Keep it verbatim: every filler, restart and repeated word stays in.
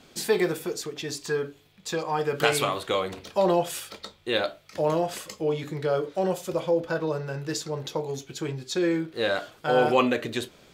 Figure the foot switches to to either be that's where I was going on off, yeah, on off, or you can go on off for the whole pedal and then this one toggles between the two, yeah, or uh, one that can just